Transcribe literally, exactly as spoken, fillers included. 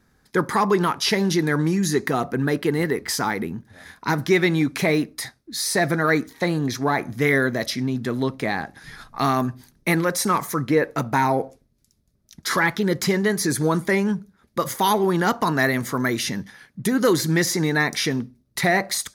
They're probably not changing their music up and making it exciting. I've given you, Kate, seven or eight things right there that you need to look at. Um, and let's not forget about tracking attendance is one thing, but following up on that information. Do those missing in action text,